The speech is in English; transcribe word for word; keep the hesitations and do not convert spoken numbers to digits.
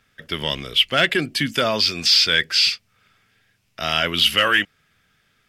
on this. Back in two thousand six, uh, I was very